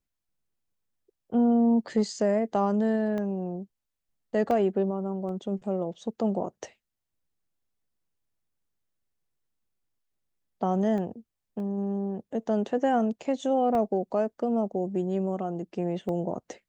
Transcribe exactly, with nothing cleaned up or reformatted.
음, 글쎄, 나는 내가 입을 만한 건 좀 별로 없었던 것 같아. 나는, 음, 일단 최대한 캐주얼하고 깔끔하고 미니멀한 느낌이 좋은 것 같아.